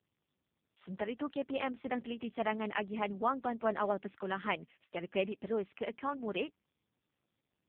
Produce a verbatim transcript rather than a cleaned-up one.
Sementara itu, K P M sedang teliti cadangan agihan wang bantuan awal persekolahan secara kredit terus ke akaun murid.